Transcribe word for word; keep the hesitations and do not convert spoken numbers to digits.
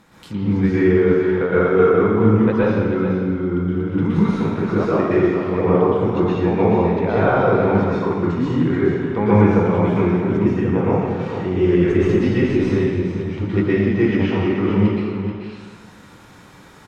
qui nous est euh, connu de, de, de, de tous, en quelque sorte, et on la retrouve quotidiennement dans les médias, dans les discours politiques, dans les interventions des économistes, évidemment. Et, et cette idée, c'est toute l'idée de l'échange économique